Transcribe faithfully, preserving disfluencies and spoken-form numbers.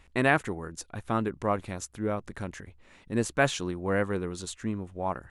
And afterwards, I found it broadcast throughout the country, and especially wherever there was a stream of water.